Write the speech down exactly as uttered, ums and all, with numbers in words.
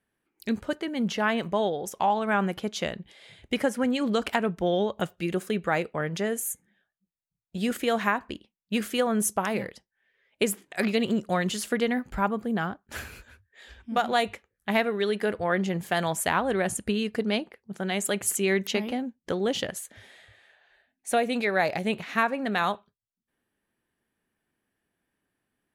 and put them in giant bowls all around the kitchen. Because when you look at a bowl of beautifully bright oranges, you feel happy. You feel inspired. Is are you going to eat oranges for dinner? Probably not. But like, I have a really good orange and fennel salad recipe you could make with a nice like seared chicken. Right. Delicious. So I think you're right. I think having them out